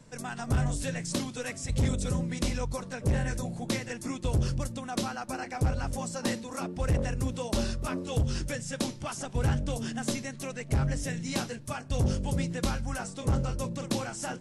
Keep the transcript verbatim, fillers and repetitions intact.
Mano a mano el extrutor, executor, un vinilo corta el cráneo de un juguete el bruto. Porta una pala para cavar la fosa de tu rap por eternuto. Pacto, Belzebub pasa por alto. Nací dentro de cables el día del parto. Vomité válvulas tomando al doctor por asalto.